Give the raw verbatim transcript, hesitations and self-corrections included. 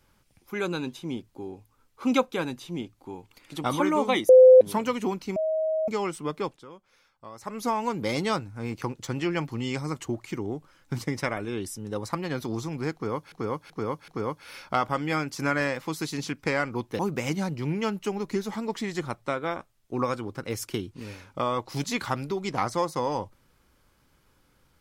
훈련하는 팀이 있고 흥겹게 하는 팀이 있고 좀 컬러가 있어요. 성적이 좋은 팀은 흥겨울 수밖에 없죠. 어, 삼성은 매년 경, 전지훈련 분위기가 항상 좋기로 굉장히 잘 알려져 있습니다. 뭐 삼 년 연속 우승도 했고요. 했고요. 했고요. 했고요. 아, 반면 지난해 포스트시즌 실패한 롯데 거의 매년 한 육 년 정도 계속 한국 시리즈 갔다가 올라가지 못한 에스케이. 네. 어, 굳이 감독이 나서서